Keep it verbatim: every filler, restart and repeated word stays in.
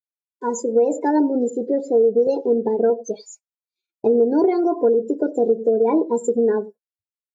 A su vez, cada municipio se divide en parroquias, el menor rango político territorial asignado.